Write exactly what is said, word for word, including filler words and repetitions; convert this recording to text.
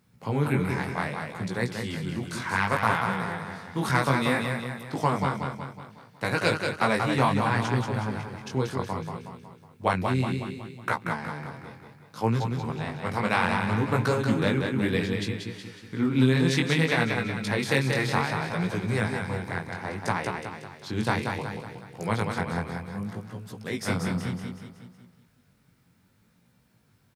เพราะเมื่อคุณหายไปคุณจะได้ทีมหรือลูกค้าก็ตามลูกค้าตอนนี้ทุกคนฟังแต่ถ้าเกิดอะไรที่ยอมได้ช่วยเขาได้ช่วยเขาตอนวันที่กลับมาเขานึกถึงคนแรกมันธรรมดามนุษย์มันก็อยู่ได้ด้วย relationship relationship ไม่ใช่การใช้เส้นใช้สายแต่มันถึงนี่แหละมันการใช้ใจซื้อใจผมว่าสำคัญมากนะและอีกสิ่งที่